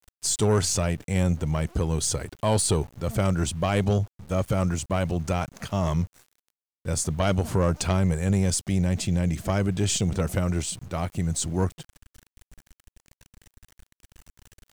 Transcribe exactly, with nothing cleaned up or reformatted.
store site and the MyPillow site. Also, The Founders Bible, the founders bible dot com. That's the Bible for Our Time, an N A S B nineteen ninety-five edition with our founders' documents worked